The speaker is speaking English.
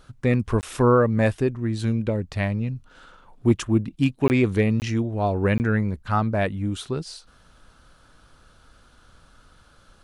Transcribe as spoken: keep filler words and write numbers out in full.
then prefer a method, resumed D'Artagnan, which would equally avenge you while rendering the combat useless?